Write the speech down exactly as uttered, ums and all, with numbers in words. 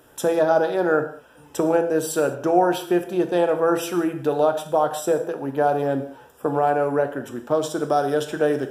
tell you how to enter to win this uh, Doors fiftieth Anniversary Deluxe Box Set that we got in from Rhino Records. We posted about it yesterday. The